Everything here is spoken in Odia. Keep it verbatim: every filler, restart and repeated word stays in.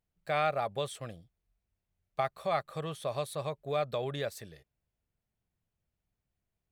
କା ରାବ ଶୁଣି, ପାଖ ଆଖରୁ ଶହ ଶହ କୁଆ ଦଉଡ଼ି ଆସିଲେ ।